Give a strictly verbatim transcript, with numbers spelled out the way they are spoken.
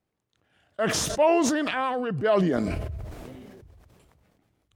exposing our rebellion.